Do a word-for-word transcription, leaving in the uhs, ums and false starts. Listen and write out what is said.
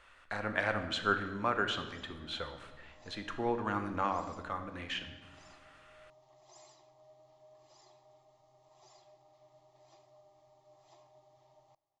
Adam Adams heard him mutter something to himself as he twirled around the knob of the combination.